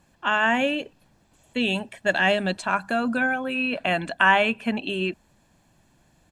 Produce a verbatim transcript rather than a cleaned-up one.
I think that I am a taco girly and I can eat